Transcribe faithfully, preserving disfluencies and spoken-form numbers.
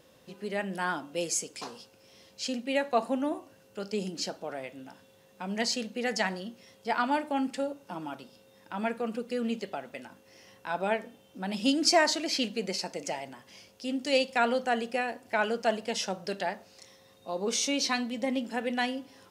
শিল্পীরা না, বেসিক্যালি শিল্পীরা কখনো প্রতিহিংসা পরায়ণ না। আমরা শিল্পীরা জানি যে আমার কণ্ঠ আমারই, আমার কণ্ঠ কেউ নিতে পারবে না। আবার মানে হিংসা আসলে শিল্পীদের সাথে যায় না। কিন্তু এই কালো তালিকা কালো তালিকা শব্দটা অবশ্যই সাংবিধানিকভাবে নাই,